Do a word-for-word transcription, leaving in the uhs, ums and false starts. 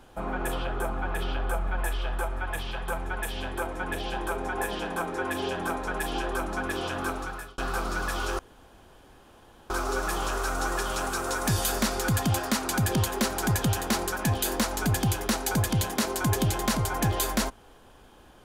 Definition, definition, definition, definition, definition, definition, definition, definition, definition, definition, definition.